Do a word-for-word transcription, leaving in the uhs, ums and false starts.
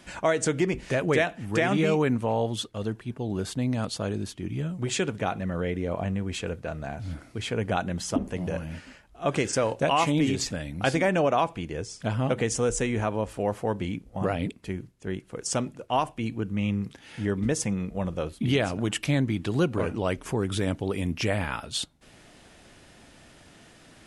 All right, so give me that. Wait, down, radio downbeat. Involves other people listening outside of the studio. We should have gotten him a radio. I knew we should have done that. We should have gotten him something Boy. to. Okay, so that offbeat, changes things. I think I know what offbeat is. Uh-huh. Okay, so let's say you have a four four beat. One, right. two, three, four. Some offbeat would mean you're missing one of those beats. Yeah, which can be deliberate. Right. Like for example, in jazz.